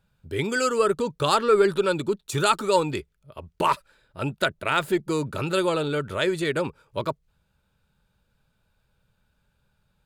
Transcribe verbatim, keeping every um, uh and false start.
బెంగళూరు వరకు కారులో వెళ్తున్నందుకు చిరాకుగా ఉంది, అబ్బా! అంత ట్రాఫిక్, గందరగోళంలో డ్రైవ్ చెయ్యడం ఒక